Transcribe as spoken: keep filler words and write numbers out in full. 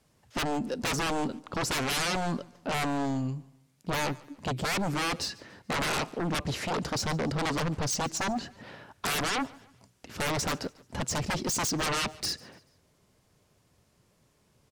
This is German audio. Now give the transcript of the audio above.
wenn da so ein großer Raum ähm, ja, gegeben wird, wo da auch unglaublich viele interessante und tolle Sachen passiert sind. Aber die Frage ist halt tatsächlich, ist das überhaupt